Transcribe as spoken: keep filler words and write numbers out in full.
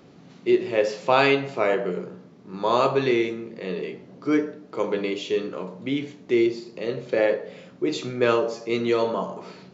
IT has fine fibre marbling and A good combination of beef taste and fat which melts in your mouth